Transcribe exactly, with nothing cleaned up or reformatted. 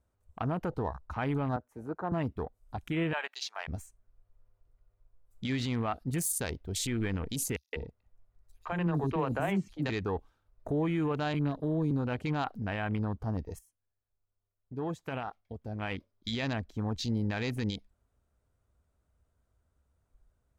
あなたとは会話が続かないと呆れられてしまいます。友人はじゅっさい年上の異性。彼のことは大好きだけど、こういう話題が多いのだけが悩みの種です。どうしたらお互い嫌な気持ちになれずに